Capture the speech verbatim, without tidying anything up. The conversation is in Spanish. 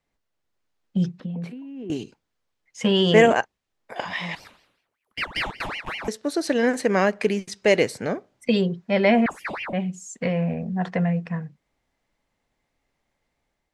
Y que Sí, pero, sí, a a ver, esposo Selena se llamaba Chris Pérez, ¿no? sí, él es, es eh, norteamericano.